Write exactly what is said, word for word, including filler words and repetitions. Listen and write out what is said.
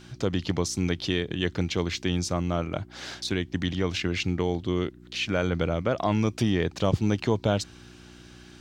tabii ki basındaki yakın çalıştığı insanlarla, sürekli bilgi alışverişinde olduğu kişilerle beraber anlatıyı, etrafındaki o pers